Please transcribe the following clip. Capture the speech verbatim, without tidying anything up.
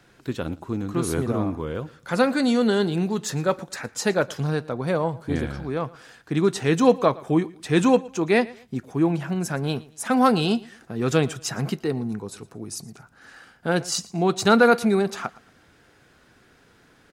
되지 않고 있는데 그렇습니다. 왜 그런 거예요? 가장 큰 이유는 인구 증가폭 자체가 둔화됐다고 해요. 그게 예. 제일 크고요. 그리고 제조업과 고용, 제조업 쪽에 이 고용 향상이 상황이 여전히 좋지 않기 때문인 것으로 보고 있습니다. 아, 지, 뭐 지난달 같은 경우에는 자,